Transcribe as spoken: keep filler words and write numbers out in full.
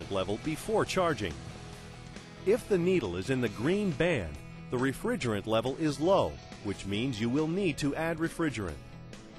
level before charging. If the needle is in the green band, the refrigerant level is low, which means you will need to add refrigerant.